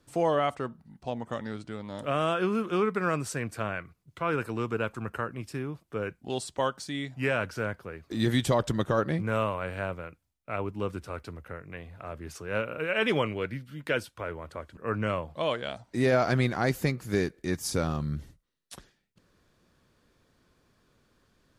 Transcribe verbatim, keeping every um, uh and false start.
Before or after Paul McCartney was doing that? Uh, it would, it would have been around the same time. Probably like a little bit after McCartney too, but... A little Sparksy? Yeah, exactly. Have you talked to McCartney? No, I haven't. I would love to talk to McCartney, obviously. Uh, anyone would. You, you guys probably want to talk to him. Or no? Oh, yeah. Yeah, I mean, I think that it's... um